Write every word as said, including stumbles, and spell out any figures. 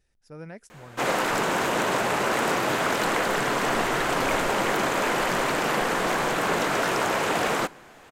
So the next morning...